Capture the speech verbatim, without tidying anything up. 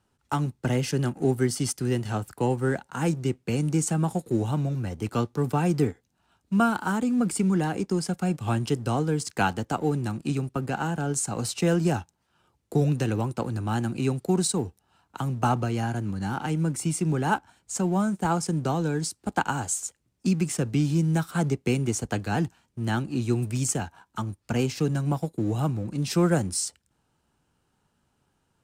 Ang presyo ng overseas student health cover ay depende sa makukuha mong medical provider. Maaaring magsimula ito sa five hundred dollars kada taon ng iyong pag-aaral sa Australia. Kung dalawang taon naman ang iyong kurso, ang babayaran mo na ay magsisimula sa one thousand dollars pataas. Ibig sabihin nakadepende sa tagal ng iyong visa ang presyo ng makukuha mong insurance.